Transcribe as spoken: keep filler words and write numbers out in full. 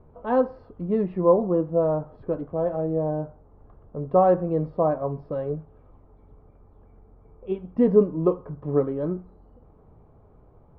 as usual with uh, Scotty Quay, I uh, am diving in sight unseen. It didn't look brilliant.